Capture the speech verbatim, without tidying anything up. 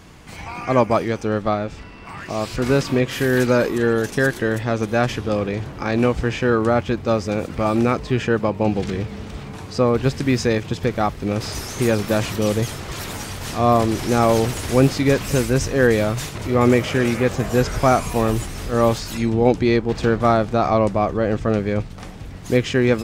Autobot you have to revive. Uh, for this, make sure that your character has a dash ability. I know for sure Ratchet doesn't, but I'm not too sure about Bumblebee. So just to be safe, just pick Optimus. He has a dash ability. Um, now, once you get to this area, you want to make sure you get to this platform, or else you won't be able to revive that Autobot right in front of you. Make sure you have